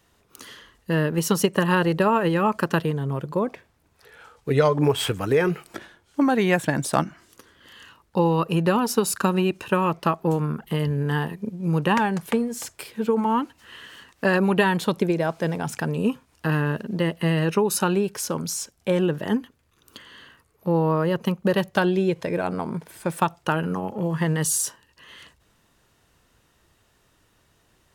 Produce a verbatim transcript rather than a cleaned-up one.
Vi som sitter här idag är jag, Katarina Norrgård. Och jag, Mosse Wallén. Och Maria Svensson. Och idag så ska vi prata om en modern finsk roman. Modern så tillvida att den är ganska ny. Det är Rosa Liksoms Älven. Och jag tänkte berätta lite grann om författaren och, och hennes